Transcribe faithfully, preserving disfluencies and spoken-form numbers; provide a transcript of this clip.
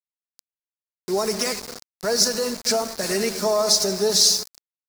We want to get President Trump at any cost, and this